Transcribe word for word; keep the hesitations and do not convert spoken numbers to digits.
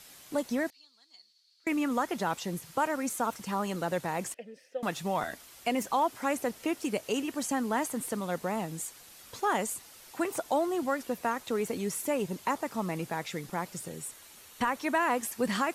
Like European linen, premium luggage options, buttery soft Italian leather bags, and so much more. And is all priced at fifty to eighty percent less than similar brands. Plus, Quince only works with factories that use safe and ethical manufacturing practices. Pack your bags with high